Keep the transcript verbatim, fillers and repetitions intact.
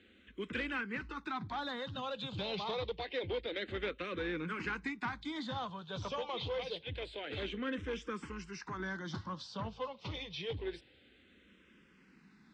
O treinamento atrapalha ele na hora de informar. Tem a história do Pacaembu também, que foi vetado aí, né? Não, já tem, tá aqui já. Vou, daqui Só uma coisa, explicações. As manifestações dos colegas de profissão foram foi ridículas.